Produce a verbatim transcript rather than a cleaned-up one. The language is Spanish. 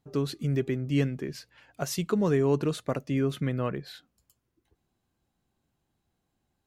independientes, así como de otros partidos menores.